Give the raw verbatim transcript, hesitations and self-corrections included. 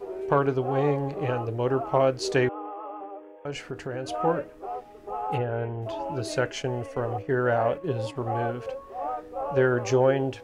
part of the wing and the motor pod stay for transport, and the section from here out is removed. They're joined